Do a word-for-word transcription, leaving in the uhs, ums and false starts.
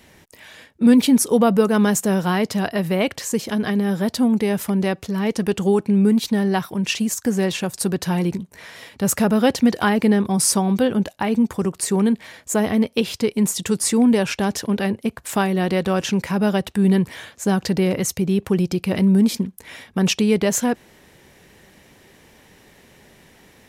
Münchens Oberbürgermeister Reiter erwägt, sich an einer Rettung der von der Pleite bedrohten Münchner Lach- und Schießgesellschaft zu beteiligen. Das Kabarett mit eigenem Ensemble und Eigenproduktionen sei eine echte Institution der Stadt und ein Eckpfeiler der deutschen Kabarettbühnen, sagte der S P D-Politiker in München. Man stehe deshalb